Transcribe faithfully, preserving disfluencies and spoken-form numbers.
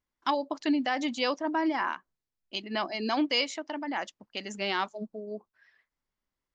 A oportunidade de eu trabalhar. Ele não ele não deixa eu trabalhar, tipo, porque eles ganhavam por